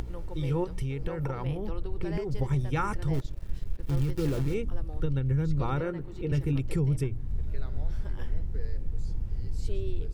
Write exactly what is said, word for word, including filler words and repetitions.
इहो थिएटर ड्रामो केॾो वाहियात हो, इहो पियो लॻे त नंढड़नि ॿारनि इन खे लिखियो हुजे।